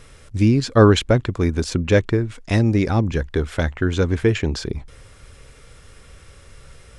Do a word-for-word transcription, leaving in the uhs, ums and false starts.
These are respectively the subjective and the objective factors of efficiency.